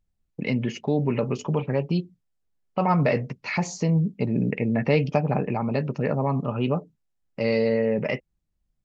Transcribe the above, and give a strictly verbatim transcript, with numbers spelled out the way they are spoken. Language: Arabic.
الاندوسكوب واللابروسكوب والحاجات دي طبعا بقت بتحسن ال- النتائج بتاعت الع- العمليات بطريقه طبعا رهيبه. آه، بقت